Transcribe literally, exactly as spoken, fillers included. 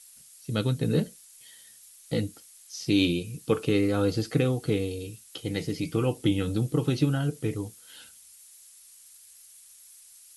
¿Sí me hago entender? En- sí, porque a veces creo que, que necesito la opinión de un profesional, pero